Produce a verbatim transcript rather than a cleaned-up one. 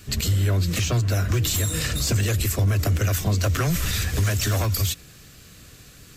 qui ont des chances d'aboutir. Ça veut dire qu'il faut remettre un peu la France d'aplomb, remettre l'Europe aussi.